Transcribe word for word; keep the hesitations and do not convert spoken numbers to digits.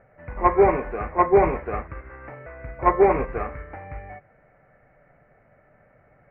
Обонута, обонута, обонута.